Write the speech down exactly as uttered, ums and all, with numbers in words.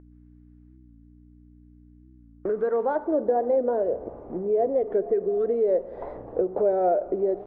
Verovatno da nema nijedne kategorije koja je